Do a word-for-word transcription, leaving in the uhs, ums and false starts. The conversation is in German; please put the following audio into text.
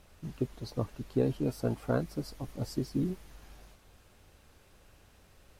Gibt es noch die Kirche Saint Francis of Assisi?